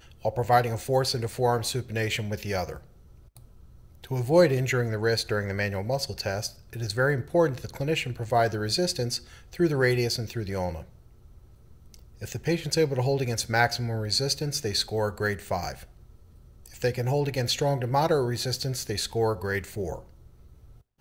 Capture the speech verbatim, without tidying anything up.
while providing a force into forearm supination with the other. To avoid injuring the wrist during the manual muscle test, it is very important that the clinician provide the resistance through the radius and through the ulna. If the patient is able to hold against maximum resistance, they score a grade five. If they can hold against strong to moderate resistance, they score a grade four.